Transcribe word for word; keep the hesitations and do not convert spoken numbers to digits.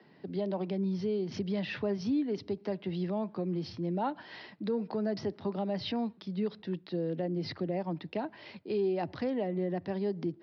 bien organisé, c'est bien choisi, les spectacles vivants comme les cinémas. Donc on a cette programmation qui dure toute l'année scolaire en tout cas. Et après, la, la période d'été,